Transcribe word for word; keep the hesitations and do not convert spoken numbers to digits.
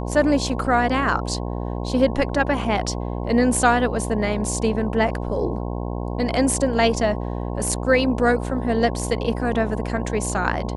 Suddenly she cried out. She had picked up a hat, and inside it was the name Stephen Blackpool. An instant later, a scream broke from her lips that echoed over the countryside.